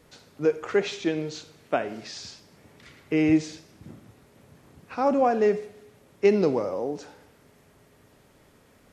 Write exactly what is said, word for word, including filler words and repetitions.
that Christians face is, how do I live in the world